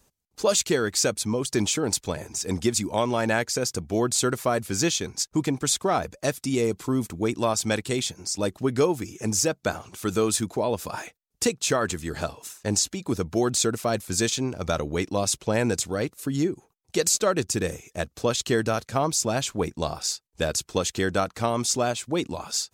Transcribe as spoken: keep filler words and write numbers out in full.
PlushCare accepts most insurance plans and gives you online access to board-certified physicians who can prescribe F D A-approved weight loss medications like Wegovy and Zepbound for those who qualify. Take charge of your health and speak with a board-certified physician about a weight loss plan that's right for you. Get started today at plushcare.com slash weight loss. That's plushcare.com slash weight loss.